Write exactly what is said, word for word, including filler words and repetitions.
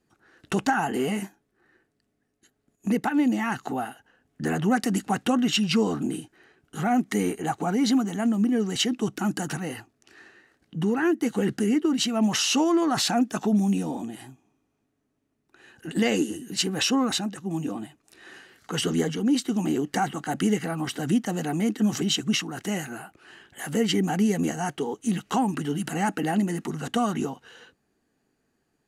totale né pane né acqua della durata di quattordici giorni durante la Quaresima dell'anno millenovecentottantatré. Durante quel periodo ricevevamo solo la Santa Comunione. Lei riceve solo la Santa Comunione. Questo viaggio mistico mi ha aiutato a capire che la nostra vita veramente non finisce qui sulla terra. La Vergine Maria mi ha dato il compito di pregare per le anime del purgatorio,